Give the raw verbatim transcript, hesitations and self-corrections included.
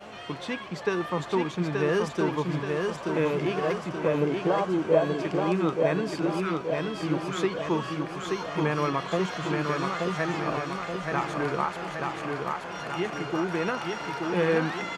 politik, i stedet for at stå sådan et vadested, hvor vi vadested, hvor vi ikke rigtig faldet klart ud til den ene eller den anden side, ene eller den anden side. Vi kunne se på, vi kunne se på Emmanuel Macron, Emmanuel Macron, han og Lars Løkke Rasmussen, Lars Løkke Rasmussen, virkelig gode venner, virkelig gode venner.